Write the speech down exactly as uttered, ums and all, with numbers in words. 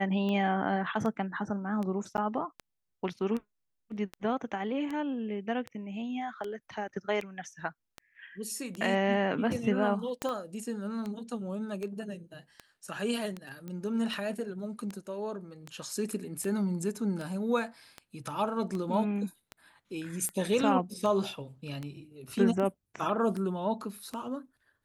هي حصل كان حصل معاها ظروف صعبة، والظروف دي ضغطت عليها لدرجة ان هي خلتها تتغير من نفسها. بصي، دي دي أه دي بس تنقلنا بقى. النقطة دي تنقلنا نقطة مهمة جدا. إن صحيح إن من ضمن الحاجات اللي ممكن تطور من شخصية الإنسان ومن ذاته إن هو يتعرض مم. لموقف يستغله صعب. لصالحه. يعني في ناس بالظبط. تتعرض لمواقف صعبة